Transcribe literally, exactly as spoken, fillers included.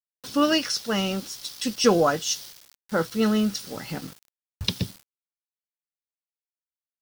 fully explains to George her feelings for him.